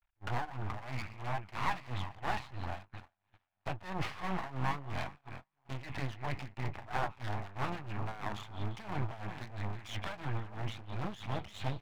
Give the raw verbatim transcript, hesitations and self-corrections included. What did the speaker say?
go and believe, you know, God is blessing them. But then from among them, you get these wicked people out there running their mouths and doing bad things, and spreading rumors, and those lips say